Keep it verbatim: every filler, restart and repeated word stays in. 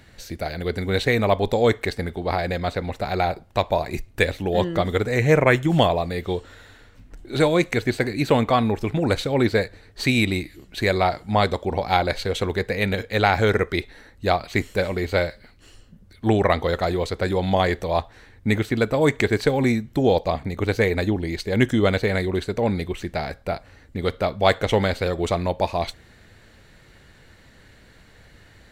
sitä, ja niin kuin, että niin kuin ne seinälaput on oikeasti niin kuin vähän enemmän semmoista älä tapaa ittees luokkaa, mm. mikä, että ei herran jumala, niin kuin, se on oikeasti se isoin kannustus. Mulle se oli se siili siellä maitokurhon äälessä, jossa luki, että en elää hörpi, ja sitten oli se luuranko, joka juosi, että juo maitoa. Niin kuin sille, että oikeasti että se oli tuota niin kuin se seinäjuliste, ja nykyään ne seinäjulisteet on niin kuin sitä, että, niin kuin, että vaikka somessa joku sanoo pahasti,